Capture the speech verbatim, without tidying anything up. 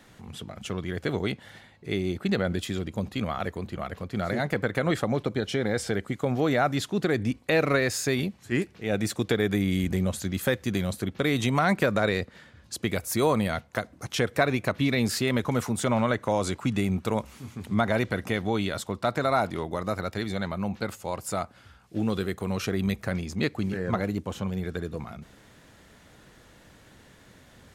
insomma ce lo direte voi, e quindi abbiamo deciso di continuare, continuare, continuare, sì. Anche perché a noi fa molto piacere essere qui con voi a discutere di R S I, sì. E a discutere dei, dei nostri difetti, dei nostri pregi, ma anche a dare spiegazioni, a, ca- a cercare di capire insieme come funzionano le cose qui dentro, magari perché voi ascoltate la radio o guardate la televisione, ma non per forza uno deve conoscere i meccanismi, e quindi Vero. magari gli possono venire delle domande.